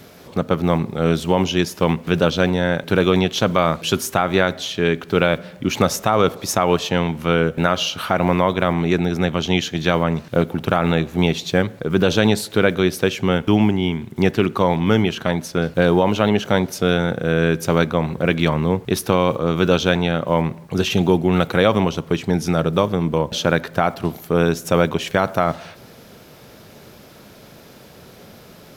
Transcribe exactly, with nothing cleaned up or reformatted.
Na pewno złom, że jest to wydarzenie, którego nie trzeba przedstawiać, które już na stałe wpisało się w nasz harmonogram jednych z najważniejszych działań kulturalnych w mieście. Wydarzenie, z którego jesteśmy dumni nie tylko my, mieszkańcy Łomży, ale mieszkańcy całego regionu. Jest to wydarzenie o zasięgu ogólnokrajowym, można powiedzieć międzynarodowym, bo szereg teatrów z całego świata